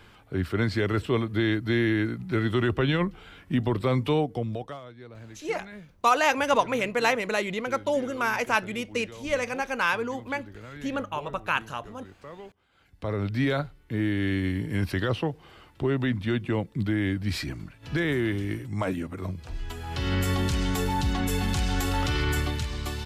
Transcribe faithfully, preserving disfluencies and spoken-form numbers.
a diferencia del resto de, de, de territorio español, y por tanto convocada ya las elecciones. ตอนแรกแม่งก็บอกไม่เห็นเป็นไรไม่เห็นเป็นไรอยู่ดีมันก็ตุ้มขึ้นมาไอ้สัตว์อยู่ดีติดที่อะไรกันนักกันหนาไม่รู้แม่งที่มันออกมาประกาศข่าวมัน para el día eh, en este caso pues veintiocho de diciembre de mayo, perdón.